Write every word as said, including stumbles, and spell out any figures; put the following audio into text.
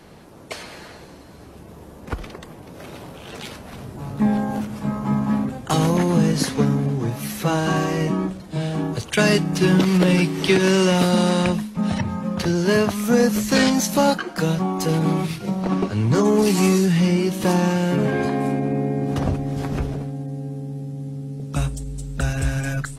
Always when we fight, I try to make you love, till everything's forgotten. I know you hate that.